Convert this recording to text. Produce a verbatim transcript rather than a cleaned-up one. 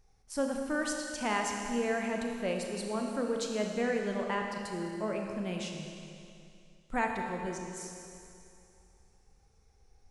So the first task Pierre had to face was one for which he had very little aptitude or inclination: practical business.